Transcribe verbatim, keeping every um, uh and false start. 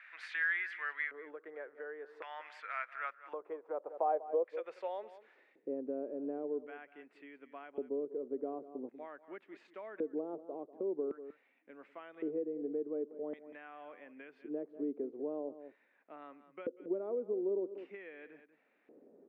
series where we were looking at various psalms uh, throughout located throughout the five books of the Psalms, and uh, and now we're back into the Bible book of the Gospel of Mark, which we started last October, and we're finally hitting the midway point now, and this next week as well. Um, but when I was a little kid,